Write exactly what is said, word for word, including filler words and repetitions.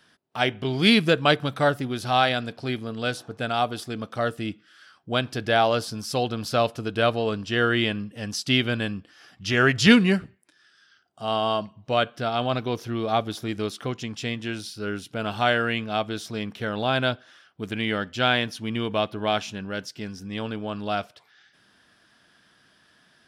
I believe that Mike McCarthy was high on the Cleveland list, but then obviously McCarthy went to Dallas and sold himself to the devil, and Jerry and, and Steven and Jerry Junior Um, but uh, I want to go through, obviously, those coaching changes. There's been a hiring, obviously, in Carolina with the New York Giants. We knew about the Washington Redskins, and the only one left